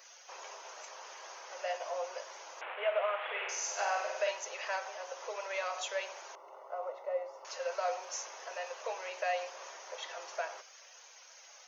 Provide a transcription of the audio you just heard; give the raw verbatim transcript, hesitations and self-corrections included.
And then on the other arteries um, and veins that you have, you have the pulmonary artery, uh, which goes to the lungs, and then the pulmonary vein, which comes back